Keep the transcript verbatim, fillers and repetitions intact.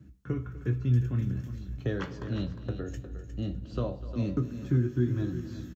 Cook fifteen to twenty minutes. Carrots in, pepper in, salt in. Cook two to three minutes.